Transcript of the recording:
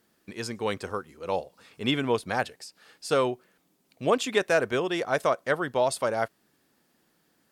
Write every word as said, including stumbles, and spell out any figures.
isn't going to hurt you at all, and even most magics. So once you get that ability, I thought every boss fight after